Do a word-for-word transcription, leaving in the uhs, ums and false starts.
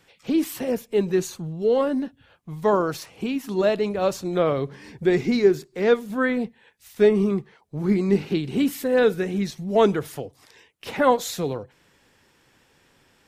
He says in this one verse, he's letting us know that he is everything we need. He says that he's wonderful, Counselor,